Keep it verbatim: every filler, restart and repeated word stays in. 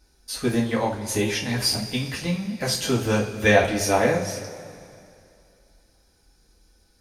within your organization have some inkling as to the, their desires?